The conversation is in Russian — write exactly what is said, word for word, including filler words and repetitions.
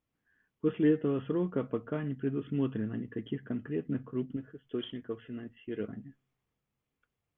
После этого срока пока не предусмотрено никаких конкретных крупных источников финансирования.